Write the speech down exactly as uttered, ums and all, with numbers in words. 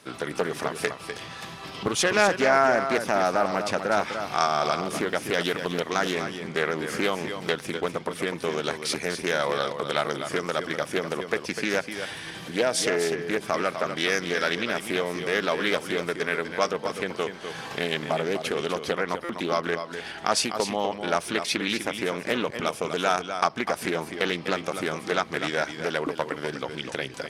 del territorio francés. Bruselas ya empieza a dar marcha atrás al anuncio que hacía ayer von der Leyen de reducción del cincuenta por ciento de la exigencia o de la reducción de la aplicación de los pesticidas. Ya se empieza a hablar también de la eliminación de la obligación de tener un cuatro por ciento en barbecho de los terrenos cultivables, así como la flexibilización en los plazos de la aplicación y la implantación de las medidas de la Europa Verde del dos mil treinta.